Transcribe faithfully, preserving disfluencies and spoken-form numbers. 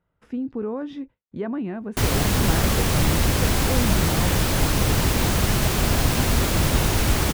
fim por hoje e amanhã você vai mais.